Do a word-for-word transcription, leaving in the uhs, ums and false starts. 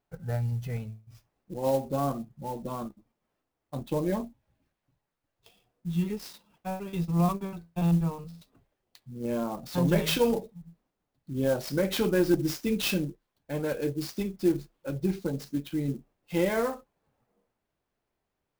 Danny Jane. Well done, well done. Antonio? Yes, Harry is longer than Jones. Yeah, so and make James. sure, yes, make sure there's a distinction and a, a distinctive a difference between hair